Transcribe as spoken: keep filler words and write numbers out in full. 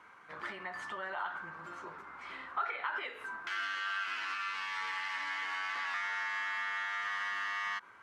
Prämenstruelle Atmung und so. Okay, ab geht's!